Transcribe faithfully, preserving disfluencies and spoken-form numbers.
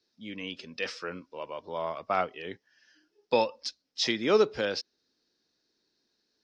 unique and different, blah, blah, blah, about you. But to the other person,